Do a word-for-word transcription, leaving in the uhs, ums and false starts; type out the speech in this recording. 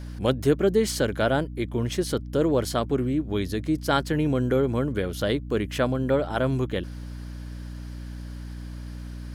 मध्य प्रदेश सरकारान एकुणशे सत्तर वर्सापूर्वी वैजकी चांचणी मंडळ म्हूण वेवसायीक परिक्षा मंडळ आरंभ केलें.